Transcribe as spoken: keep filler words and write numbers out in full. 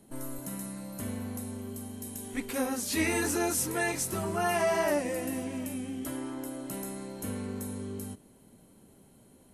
Because Jesus makes the way.